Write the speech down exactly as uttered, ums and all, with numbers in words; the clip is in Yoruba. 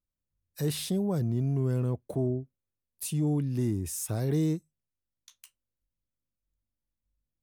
Ẹṣin wà nínú ẹranko tí ó lè sáré.